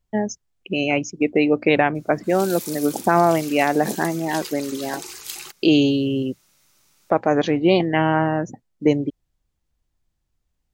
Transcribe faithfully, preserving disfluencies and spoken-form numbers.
que ahí sí que te digo que era mi pasión, lo que me gustaba, vendía lasañas, vendía eh, papas rellenas, vendía